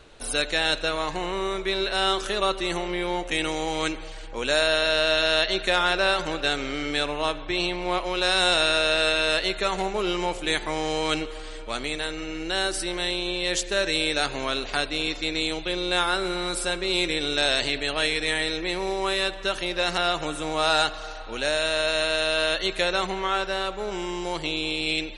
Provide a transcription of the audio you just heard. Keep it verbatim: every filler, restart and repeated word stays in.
الزكاة وهم بالآخرة هم يوقنون أولئك على هدى من ربهم وأولئك هم المفلحون ومن الناس من يشتري لهو الحديث ليضل عن سبيل الله بغير علم ويتخذها هزوا أولئك لهم عذاب مهين